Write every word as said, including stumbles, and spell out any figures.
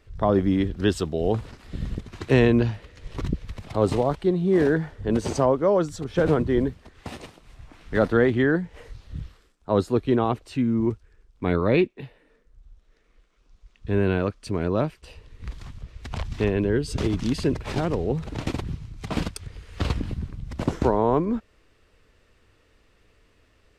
probably be visible. And I was walking here, and this is how it goes. It's some shed hunting. I got right here. I was looking off to my right, and then I looked to my left, and there's a decent paddle from